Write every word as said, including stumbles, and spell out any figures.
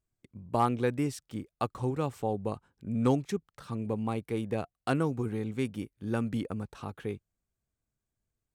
ꯕꯪꯒ꯭ꯂꯥꯗꯦꯁꯀꯤ ꯑꯈꯧꯔꯥ ꯐꯥꯎꯕ ꯅꯣꯡꯆꯨꯞ ꯊꯪꯕ ꯃꯥꯏꯀꯩꯗ ꯑꯅꯧꯕ ꯔꯦꯜꯋꯦꯒꯤ ꯂꯝꯕꯤ ꯑꯃ ꯊꯥꯈ꯭ꯔꯦ꯫